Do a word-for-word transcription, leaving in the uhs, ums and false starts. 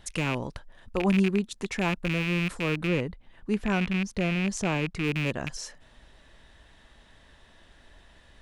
scowled, but when he reached the trap in the room floor grid, we found him standing aside to admit us.